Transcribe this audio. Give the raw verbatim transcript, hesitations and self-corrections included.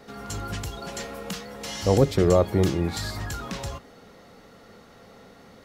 Now what you're wrapping is